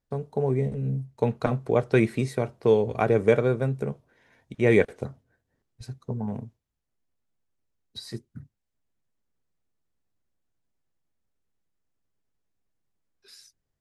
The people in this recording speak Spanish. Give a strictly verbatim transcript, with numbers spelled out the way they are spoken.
Son como bien con campo, harto edificio, harto áreas verdes dentro y abiertas. Eso es como... Sí,